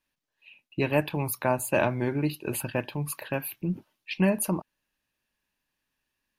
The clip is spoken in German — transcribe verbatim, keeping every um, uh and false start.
Die Rettungsgasse ermöglicht es Rettungskräften, schnell zum